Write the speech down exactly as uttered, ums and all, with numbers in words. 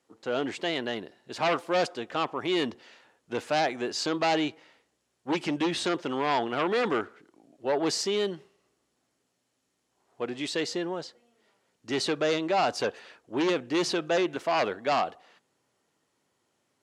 to understand, ain't it? It's hard for us to comprehend the fact that somebody, we can do something wrong. Now remember, what was sin? What did you say sin was? Disobeying God. So we have disobeyed the Father, God.